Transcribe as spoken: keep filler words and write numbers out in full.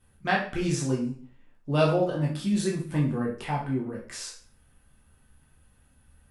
Matt Beasley leveled an accusing finger at Cappy Ricks.